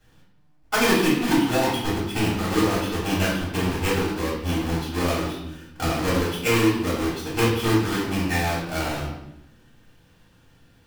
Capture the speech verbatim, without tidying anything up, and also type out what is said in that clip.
I got to say, he was wrong for the team. I realize that he hasn't been the hitter for he once was, uh, whether it's age, whether it's the hip surgery he had. Uh,